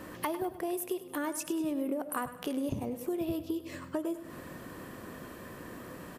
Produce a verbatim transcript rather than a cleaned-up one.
I hope guys कि आज की ये वीडियो आपके लिए हेल्पफुल रहेगी। और गाइस